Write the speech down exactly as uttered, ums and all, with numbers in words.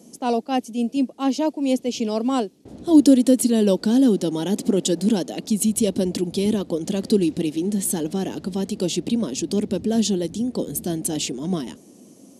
sunt alocați din timp, așa cum este și normal. Autoritățile locale au demarat procedura de achiziție pentru încheierea contractului privind salvarea acvatică și prim ajutor pe plajele din Constanța și Mamaia.